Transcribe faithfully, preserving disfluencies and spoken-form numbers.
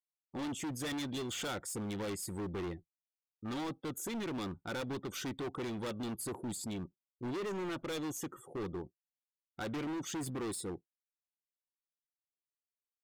Он чуть замедлил шаг, сомневаясь в выборе. Но Отто Циммерман, работавший токарем в одном цеху с ним, уверенно направился к входу. Обернувшись, бросил: